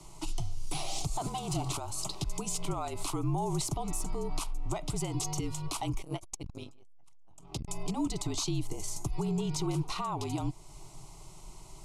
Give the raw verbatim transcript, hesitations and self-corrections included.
At Media Trust, we strive for a more responsible, representative and connected media sector. In order to achieve this, we need to empower young